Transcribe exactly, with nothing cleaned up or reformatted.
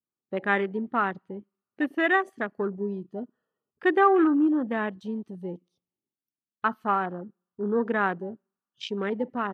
pe care din parte, pe fereastra colbuită, cădea o lumină de argint vechi. Afară, în ogradă și mai departe,